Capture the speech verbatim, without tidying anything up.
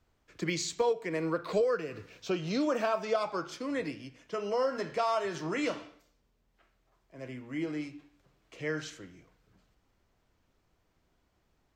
to be spoken and recorded so you would have the opportunity to learn that God is real and that He really cares for you.